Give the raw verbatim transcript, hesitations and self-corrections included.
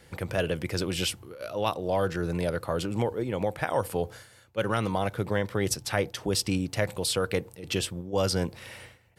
competitive because it was just a lot larger than the other cars. It was more, you know, more powerful. But around the Monaco Grand Prix, it's a tight, twisty, technical circuit. It just wasn't